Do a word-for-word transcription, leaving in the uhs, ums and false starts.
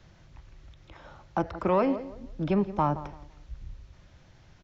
открой гемпад